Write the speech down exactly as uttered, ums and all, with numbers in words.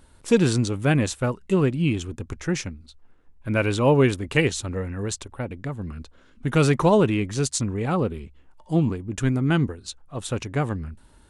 citizens of Venice felt ill at ease with the patricians, and that is always the case under an aristocratic government, because equality exists in reality only between the members of such a government.